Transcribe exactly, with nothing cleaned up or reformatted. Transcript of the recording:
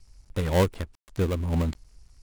They all kept still a moment.